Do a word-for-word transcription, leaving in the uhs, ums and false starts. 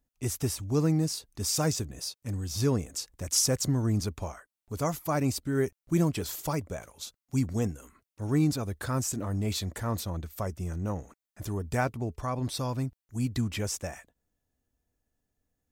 It's this willingness, decisiveness, and resilience that sets Marines apart. With our fighting spirit, we don't just fight battles, we win them. Marines are the constant our nation counts on to fight the unknown. And through adaptable problem solving, we do just that.